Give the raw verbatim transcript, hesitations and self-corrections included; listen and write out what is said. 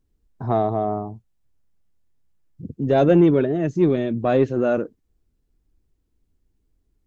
हाँ हाँ। ज्यादा नहीं बढ़े हैं, ऐसे ही हुए हैं बाईस हजार।